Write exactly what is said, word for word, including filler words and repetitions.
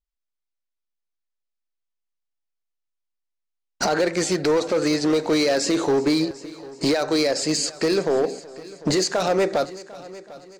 अगर किसी दोस्त अजीज में कोई ऐसी खूबी या कोई ऐसी स्किल हो जिसका हमें पता